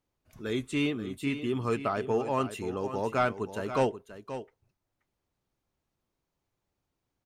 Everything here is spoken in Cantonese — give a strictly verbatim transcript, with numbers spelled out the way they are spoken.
你知唔知點去大埔安慈路嗰間缽仔糕？